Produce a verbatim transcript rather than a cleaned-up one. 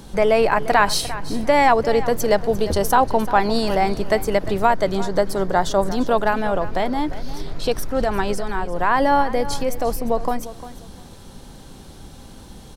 de lei atrași de autoritățile publice sau companiile, entitățile private din județul Brașov din programe europene și excludem aici zona rurală, deci este o subconsiderație.